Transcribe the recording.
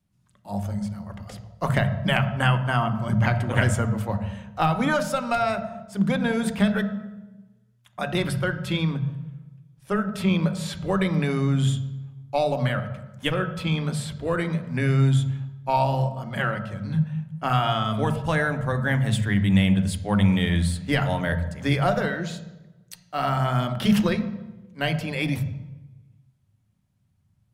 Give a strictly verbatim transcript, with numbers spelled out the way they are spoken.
All things now are possible. Okay, now, now, now I'm going back to what okay. I said before. Uh, we do have some uh, some good news. Kendrick uh, Davis, third team, third team Sporting News All-American. Yep. Third team Sporting News All-American. Um, Fourth player in program history to be named to the Sporting News yeah. All-American team. The others, um, Keith Lee, nineteen eighty.